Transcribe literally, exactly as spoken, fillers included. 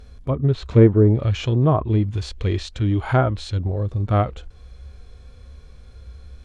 But, Miss Clavering, I shall not leave this place till you have said more than that."